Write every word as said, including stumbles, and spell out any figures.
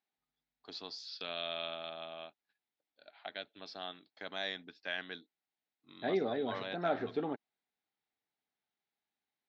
قصص آآ حاجات مثلًا كماين بتتعمل، أيوه، مثلًا أيوه، مرّة شُفت أنا شُفت يتعملوا له